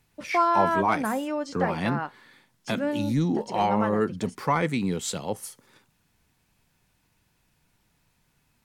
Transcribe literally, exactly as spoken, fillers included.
of life, Ryan. Uh, you are depriving yourself